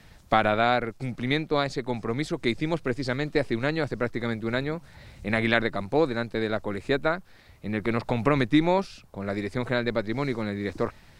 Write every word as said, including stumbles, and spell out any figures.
para dar cumplimiento a ese compromiso que hicimos precisamente hace un año, hace prácticamente un año, en Aguilar de Campoo, delante de la colegiata, en el que nos comprometimos con la Dirección General de Patrimonio y con el director